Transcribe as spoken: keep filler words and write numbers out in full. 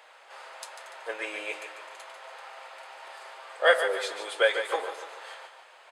And the rifle actually moves back and forth.